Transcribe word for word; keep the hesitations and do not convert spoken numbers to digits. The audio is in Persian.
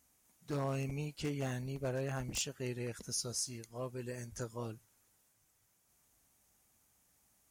دائمی که یعنی برای همیشه غیر اختصاصی، قابل انتقال